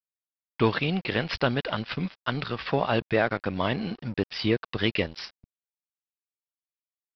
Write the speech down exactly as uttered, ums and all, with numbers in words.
Doreen grenzt damit an fünf andere Vorarlberger Gemeinden im Bezirk Bregenz.